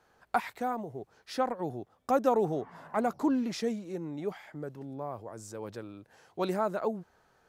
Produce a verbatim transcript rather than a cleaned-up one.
أحكامه، شرعه، قدره، على كل شيء يحمد الله عز وجل. ولهذا أو